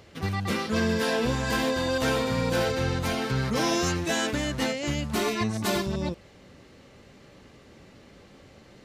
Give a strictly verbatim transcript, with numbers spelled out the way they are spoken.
nunca me dejes.